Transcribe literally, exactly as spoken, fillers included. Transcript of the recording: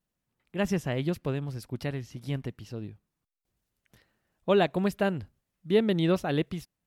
Gracias a ellos podemos escuchar el siguiente episodio. Hola, ¿cómo están? Bienvenidos al episodio